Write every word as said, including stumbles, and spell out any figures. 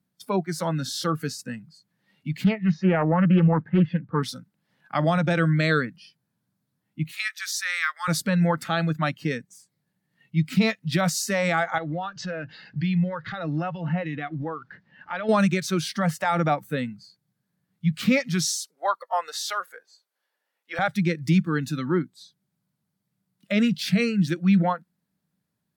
focus on the surface things. You can't just say, I want to be a more patient person. I want a better marriage. You can't just say, I want to spend more time with my kids. You can't just say, I, I want to be more kind of level-headed at work. I don't want to get so stressed out about things. You can't just work on the surface. You have to get deeper into the roots. Any change that we want